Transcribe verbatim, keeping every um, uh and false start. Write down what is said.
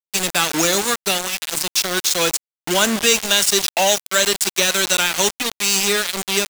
about where we're going as a church. So it's one big message all threaded together that I hope you'll be here and be a